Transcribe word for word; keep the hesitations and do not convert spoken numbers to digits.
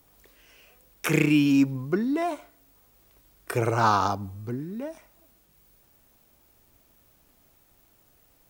Крибble, крабble.